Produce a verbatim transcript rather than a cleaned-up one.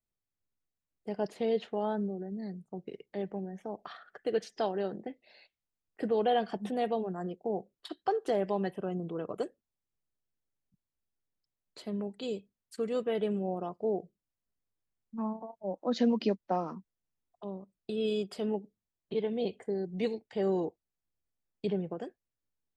내가 제일 좋아하는 노래는 거기 앨범에서, 아, 근데 이거 진짜 어려운데? 그 노래랑 같은 앨범은 아니고, 첫 번째 앨범에 들어있는 노래거든? 제목이 드류베리모어라고, 어, 어, 제목 귀엽다. 어, 이 제목 이름이 그 미국 배우 이름이거든?